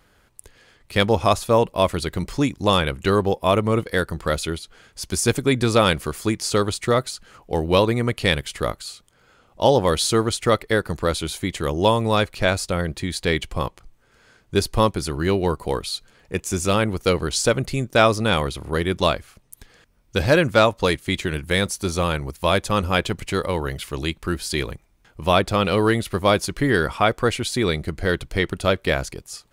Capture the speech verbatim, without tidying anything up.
Campbell Hausfeld offers a complete line of durable automotive air compressors specifically designed for fleet service trucks or welding and mechanics trucks. All of our service truck air compressors feature a long-life cast iron two-stage pump. This pump is a real workhorse. It's designed with over seventeen thousand hours of rated life. The head and valve plate feature an advanced design with Viton high-temperature O-rings for leak-proof sealing. Viton O-rings provide superior high-pressure sealing compared to paper-type gaskets.